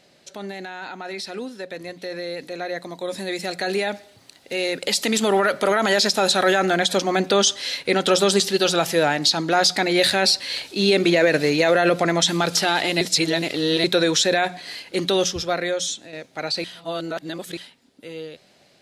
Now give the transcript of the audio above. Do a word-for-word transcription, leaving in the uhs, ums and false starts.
Responden a, a Madrid Salud, dependiente de, del área, como conocen, de vicealcaldía. Eh, este mismo programa ya se está desarrollando en estos momentos en otros dos distritos de la ciudad, en San Blas, Canillejas y en Villaverde. Y ahora lo ponemos en marcha en el distrito de Usera, en todos sus barrios, eh, para seguir. Eh,